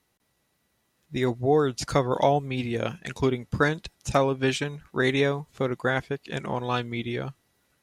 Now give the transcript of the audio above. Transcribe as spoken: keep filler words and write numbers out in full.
The awards cover all media, including print, television, radio, photographic and online media.